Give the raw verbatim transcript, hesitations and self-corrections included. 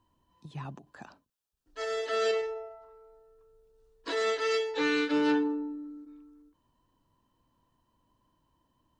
Jabuka.